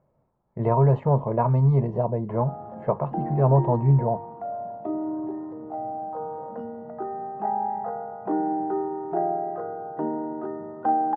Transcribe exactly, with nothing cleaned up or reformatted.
Les relations entre l'Arménie et l'Azerbaïdjan furent particulièrement tendues durant